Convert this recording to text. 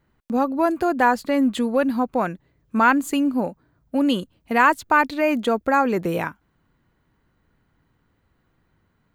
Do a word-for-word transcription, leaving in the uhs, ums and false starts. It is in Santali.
ᱵᱷᱚᱜᱚᱵᱚᱱᱛᱚ ᱫᱟᱥ ᱨᱮᱱ ᱡᱩᱣᱟᱹᱱ ᱦᱚᱯᱚᱱ ᱢᱟᱱ ᱥᱤᱝᱦᱚ ᱩᱱᱤ ᱨᱟᱡᱽᱯᱟᱴ ᱨᱮᱭ ᱡᱚᱯᱲᱟᱣ ᱞᱮᱫᱮᱭᱟ ᱾